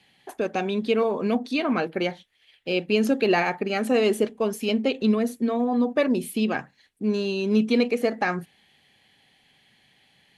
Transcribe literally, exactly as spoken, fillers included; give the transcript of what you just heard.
pero también quiero, no quiero malcriar. Eh, pienso que la crianza debe ser consciente y no es, no, no permisiva, ni, ni tiene que ser tan